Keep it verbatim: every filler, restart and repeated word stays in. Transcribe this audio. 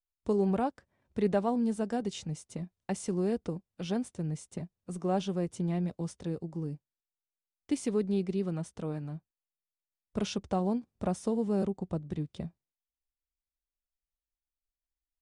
Полумрак придавал мне загадочности, а силуэту – женственности, сглаживая тенями острые углы. «Ты сегодня игриво настроена», – прошептал он, просовывая руку под брюки.